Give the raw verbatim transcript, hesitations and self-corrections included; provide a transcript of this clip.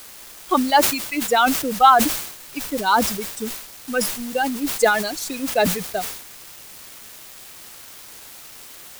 ਹਮਲਾ ਕੀਤੇ ਜਾਣ ਤੋਂ ਬਾਅਦ ਇੱਕ ਰਾਜ ਵਿੱਚੋਂ ਮਜ਼ਦੂਰਾਂ ਨੇ ਜਾਣਾ ਸ਼ੁਰੂ ਕਰ ਦਿੱਤਾ।